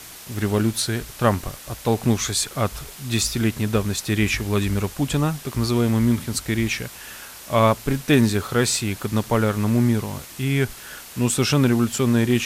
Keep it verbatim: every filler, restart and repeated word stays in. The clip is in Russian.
в революции Трампа. Оттолкнувшись от десятилетней давности речи Владимира Путина, так называемой Мюнхенской речи, о претензиях России к однополярному миру, и ну, совершенно революционная речь